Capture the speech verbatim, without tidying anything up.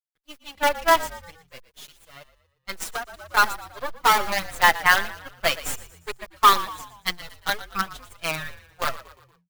You think I dressed pretty good, she said, and swept across the little parlor and sat down in her place with the calmest and most unconscious air in the world.